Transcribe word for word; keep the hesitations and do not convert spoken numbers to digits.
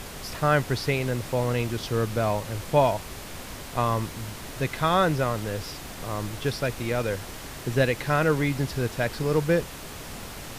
it's time for Satan and the fallen angels to rebel and fall. Um, the cons on this, um, just like the other, is that it kind of reads into the text a little bit.